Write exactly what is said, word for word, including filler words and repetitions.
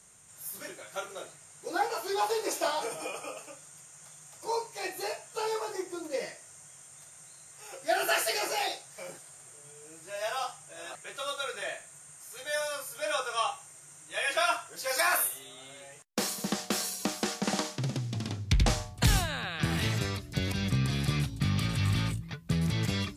滑るから軽くなる。この間すいませんでした今回絶対うまくいくんでやらさせてくださいじゃあやろう、えー、ペットボトルで滑る滑る男やりましょう。よろしくお願いします。